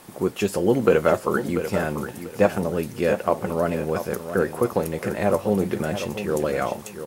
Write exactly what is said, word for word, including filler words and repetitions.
with just a little bit of effort, you can definitely get up and running with it very quickly, and it can add a whole new dimension to your layout.